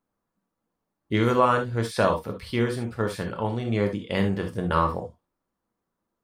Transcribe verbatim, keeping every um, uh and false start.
Irulan herself appears in person only near the end of the novel.